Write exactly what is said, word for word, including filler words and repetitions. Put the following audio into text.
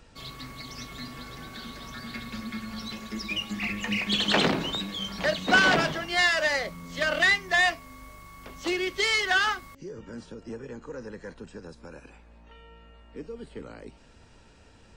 Che fa, ragioniere? Si arrende? Si ritira? Io penso di avere ancora delle cartucce da sparare. E dove ce l'hai?